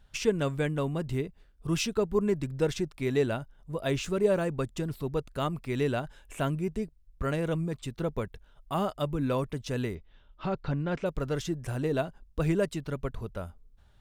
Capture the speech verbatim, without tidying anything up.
एकोणीसशे नव्याण्णऊ मध्ये ऋषी कपूरने दिग्दर्शित केलेला व ऐश्वर्या राय बच्चन सोबत काम केलेला सांगीतिक प्रणयरम्य चित्रपट आ अब लौट चलें हा खन्नाचा प्रदर्शित झालेला पहिला चित्रपट होता.